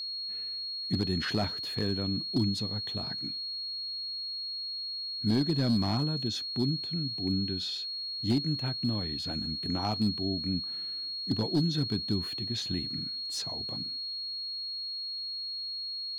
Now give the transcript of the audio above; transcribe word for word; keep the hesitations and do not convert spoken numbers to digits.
über den Schlachtfeldern unserer Klagen. Möge der Maler des bunten Bundes jeden Tag neu seinen Gnadenbogen über unser bedürftiges Leben zaubern.